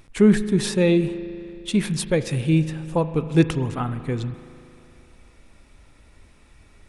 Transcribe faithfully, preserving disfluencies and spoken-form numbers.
Truth to say, Chief Inspector Heat thought but little of anarchism.